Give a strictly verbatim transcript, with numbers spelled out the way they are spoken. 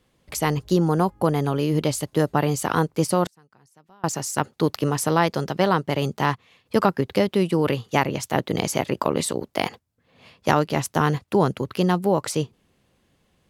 Kimmo Nokkonen oli yhdessä työparinsa Antti Sorsan kanssa Vaasassa tutkimassa laitonta velanperintää, joka kytkeytyy juuri järjestäytyneeseen rikollisuuteen. Ja oikeastaan tuon tutkinnan vuoksi